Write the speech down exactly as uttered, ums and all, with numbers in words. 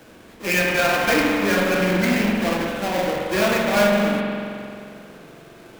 And uh, basically I'm going to be reading from, it's called the Daily Bible